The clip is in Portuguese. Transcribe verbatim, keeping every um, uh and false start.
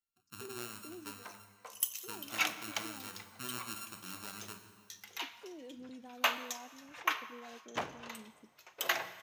Habilidade a ligar, não sei que habilidade é que eu tenho.